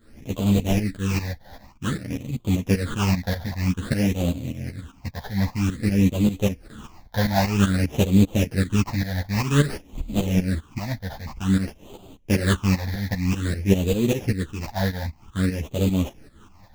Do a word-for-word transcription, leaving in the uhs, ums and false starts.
económicamente, eh, como te decían, prácticamente cero, eh, trabajamos en el ayuntamiento con ahora el Cermuja de tres mil dólares, eh, bueno, pues estamos por debajo de los treinta millones de euros, es decir, algo, ahí estaremos